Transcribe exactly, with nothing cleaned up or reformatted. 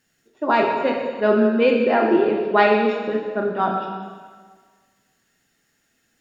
To white tips, the midbelly is whitish with some dark stripes.